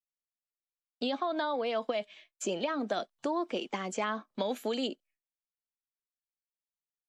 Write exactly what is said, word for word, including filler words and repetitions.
以后呢，我也会尽量的多给大家谋福利。